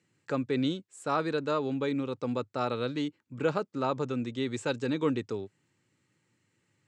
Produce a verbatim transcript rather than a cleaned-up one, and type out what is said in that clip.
Company ಸಾವಿರದ ಒಂಬೈನೂರ ತೊಂಬತ್ತಾರರಲ್ಲಿ ಬೃಹತ್ ಲಾಭದೊಂದಿಗೆ ವಿಸರ್ಜನೆಗೊಂಡಿತು.